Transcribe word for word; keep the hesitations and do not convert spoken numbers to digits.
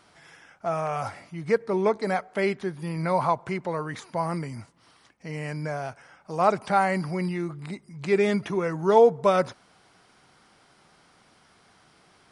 uh, you get to looking at faith and you know how people are responding. And uh, a lot of times when you get into a robust